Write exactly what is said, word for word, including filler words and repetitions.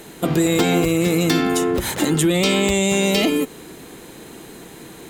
Binge and drink.